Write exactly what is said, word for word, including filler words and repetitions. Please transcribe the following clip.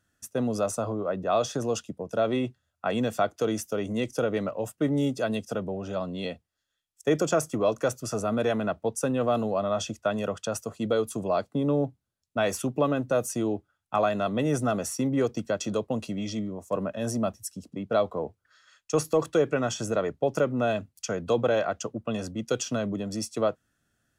systému zasahujú aj ďalšie zložky potravy a iné faktory, z ktorých niektoré vieme ovplyvniť a niektoré bohužiaľ nie. V tejto časti Wellcastu sa zameriame na podceňovanú a na našich tanieroch často chýbajúcu vlákninu, na jej suplementáciu, ale aj na menej známe symbiotika či doplnky výživy vo forme enzymatických prípravkov. Čo z tohto je pre naše zdravie potrebné, čo je dobré a čo úplne zbytočné, budem zisťovať